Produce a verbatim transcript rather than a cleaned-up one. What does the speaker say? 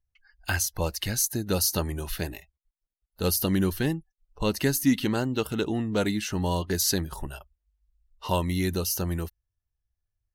از پادکست داستامینوفنه. داستامینوفن پادکستی که من داخل اون برای شما قصه میخونم. حامی داستامینوفن